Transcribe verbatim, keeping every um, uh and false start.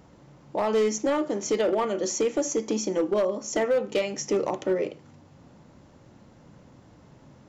While it is now considered one of the safest cities in the world, several gangs still operate.